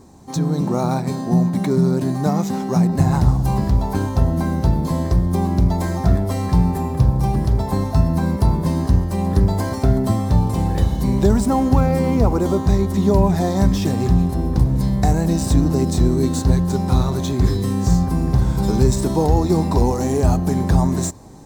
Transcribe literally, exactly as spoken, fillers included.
Doing right won't be good enough right now. There is no way I would ever pay for your handshake, and it is too late to expect apologies. List of all your glory up in conversation.